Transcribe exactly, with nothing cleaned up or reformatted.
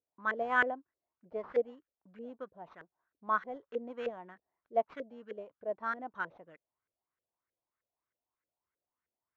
മലയാളം, ജസരി, ദ്വീപ് ഭാഷ, മഹൽ എന്നിവയാണ് ലക്ഷദ്വീപിലെ പ്രധാന ഭാഷകൾ.